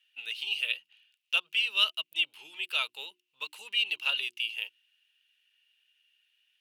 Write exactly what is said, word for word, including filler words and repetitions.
नहीं है, तब भी वह अपनी भूमिका को बखूबी निभा लेती हैं।